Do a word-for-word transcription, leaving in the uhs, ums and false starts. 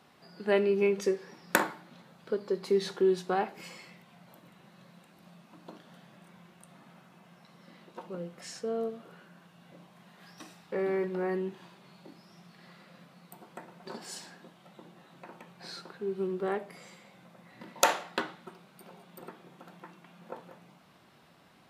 Then you're going to put the two screws back like so, and then just screw them back.